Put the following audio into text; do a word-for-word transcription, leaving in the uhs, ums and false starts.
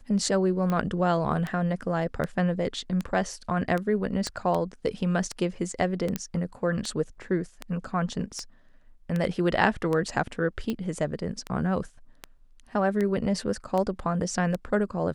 And so we will not dwell on how Nikolai Parfenovitch impressed on every witness called that he must give his evidence in accordance with truth and conscience, and that he would afterwards have to repeat his evidence on oath. How every witness was called upon to sign the protocol of